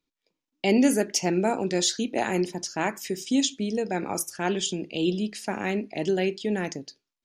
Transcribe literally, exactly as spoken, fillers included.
Ende September unterschrieb er einen Vertrag für vier Spiele beim australischen A-League-Verein Adelaide United.